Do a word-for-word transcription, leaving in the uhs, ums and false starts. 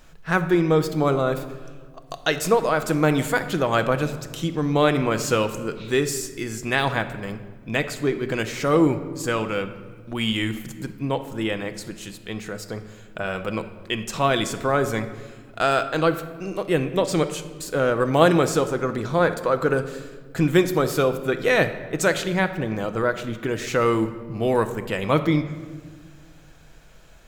Have been most of my life. It's not that I have to manufacture the hype, I just have to keep reminding myself that this is now happening. Next week we're going to show Zelda Wii U, not for the N X, which is interesting, uh, but not entirely surprising. Uh, and I've not, yeah, not so much uh, reminding myself that I've got to be hyped, but I've got to convince myself that, yeah, it's actually happening now. They're actually going to show more of the game. I've been